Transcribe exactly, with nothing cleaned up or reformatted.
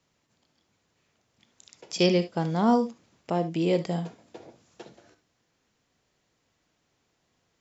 телеканал победа